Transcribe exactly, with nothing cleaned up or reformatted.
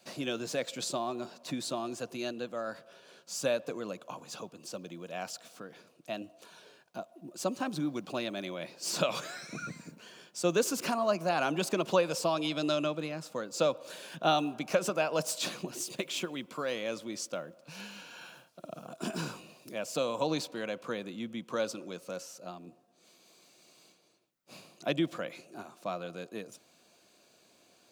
you know, this extra song, two songs at the end of our set that we're like always hoping somebody would ask for, and uh, sometimes we would play them anyway. So, so this is kind of like that. I'm just going to play the song even though nobody asked for it. So, um, because of that, let's let's make sure we pray as we start. Uh, yeah. So, Holy Spirit, I pray that you'd be present with us. Um, I do pray, uh, Father, that it.